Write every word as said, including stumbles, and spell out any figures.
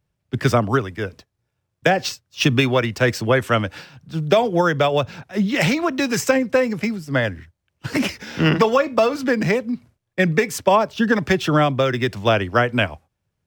because I'm really good. That should be what he takes away from it. Don't worry about what – he would do the same thing if he was the manager. mm. The way Bo's been hitting in big spots, you're going to pitch around Bo to get to Vladdy right now.